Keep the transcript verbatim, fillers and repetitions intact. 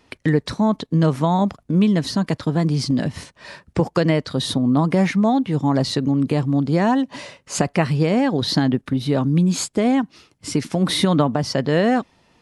le trente novembre mille neuf cent quatre-vingt-dix-neuf. Pour connaître son engagement durant la Seconde Guerre mondiale, sa carrière au sein de plusieurs ministères, ses fonctions d'ambassadeur,